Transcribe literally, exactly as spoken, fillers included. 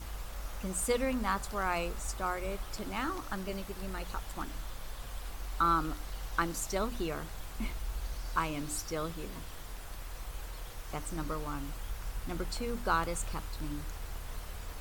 Considering that's where I started to now, I'm going to give you my top twenty. Um, I'm still here. I am still here. That's number one. Number two, God has kept me.